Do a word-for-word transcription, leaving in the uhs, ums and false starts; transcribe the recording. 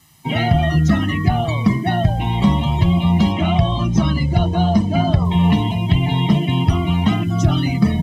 Go, Johnny, go, go. Go, Johnny, go, go, go. Johnny,